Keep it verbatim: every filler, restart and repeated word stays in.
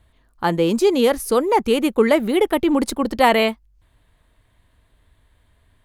அந்த என்ஜினியர் சொன்ன தேதிக்குள்ள வீடு கட்டி முடிச்சு குடுத்துட்டாரே!